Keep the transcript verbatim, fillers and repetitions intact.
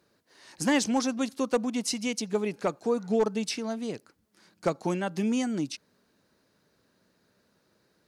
Знаешь, может быть, кто-то будет сидеть и говорит, какой гордый человек, какой надменный человек.